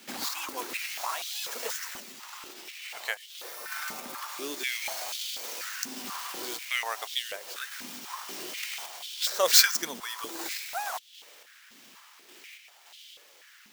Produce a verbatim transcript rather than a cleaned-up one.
See what we can find to destroy. Okay. We'll do... We'll do firework up here, actually. I'm just gonna leave him.